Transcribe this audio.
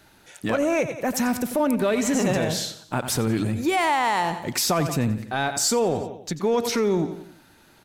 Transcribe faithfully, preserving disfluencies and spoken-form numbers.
Yeah. But hey, that's half the fun, guys, isn't it? Absolutely. Yeah. Exciting. Uh, so, to go through